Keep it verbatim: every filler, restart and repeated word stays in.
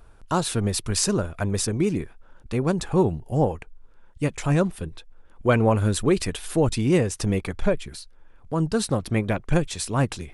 As for Miss Priscilla and Miss Amelia, they went home awed, yet triumphant. When one has waited forty years to make a purchase, one does not make that purchase lightly.